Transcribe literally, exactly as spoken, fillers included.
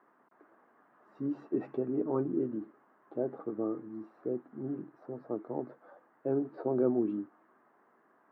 six escalier Henli Elly, quatre-vingt-dix-sept mille cent cinquante M'Tsangamouji